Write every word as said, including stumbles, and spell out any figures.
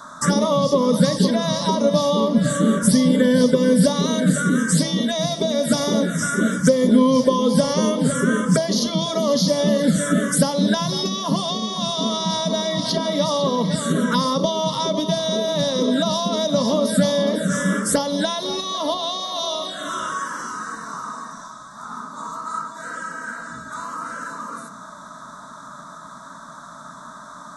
خراب و ذکر ارواح سینه بزن سینه بزن بگو بازم بشور و شیخ صلی الله علیک یا ابا عبدالله الحسین صلی الله